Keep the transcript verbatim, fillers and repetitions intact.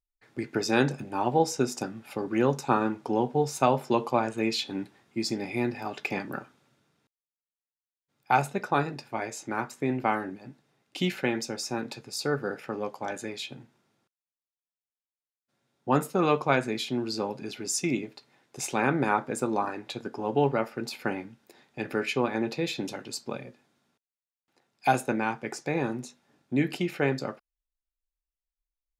We present a novel system for real-time global self-localization using a handheld camera. As the client device maps the environment, keyframes are sent to the server for localization. Once the localization result is received, the SLAM map is aligned to the global reference frame and virtual annotations are displayed. As the map expands, new keyframes are